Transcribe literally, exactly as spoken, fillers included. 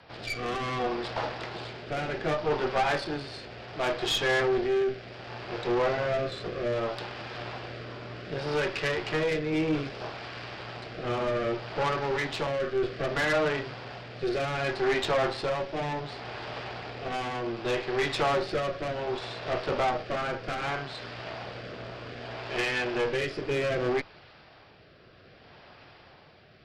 Um, found a couple of devices I'd like to share with you at the warehouse. Uh, this is a K and E uh, portable recharge. It's primarily designed to recharge cell phones. Um, they can recharge cell phones up to about five times, and they basically have a